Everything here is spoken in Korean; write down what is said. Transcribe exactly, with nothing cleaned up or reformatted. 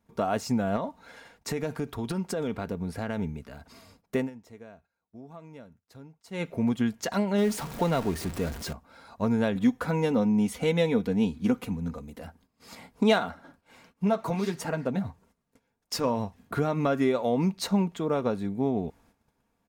아시나요? 제가 그 도전장을 받아본 사람입니다. 때는 제가 오 학년 전체 고무줄 짱을 석권하고 있을 때였죠. 어느 날 육 학년 언니 세 명이 오더니 이렇게 묻는 겁니다. 야, 나 고무줄 잘한다며? 저 그 한마디에 엄청 쫄아가지고